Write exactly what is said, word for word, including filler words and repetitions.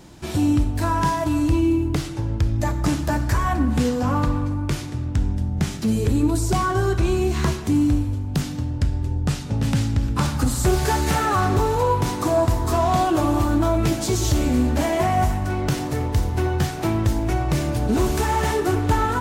Hikari, takut takkan hilang, dirimu selalu di hati. Aku suka kamu, kokoro no michishime.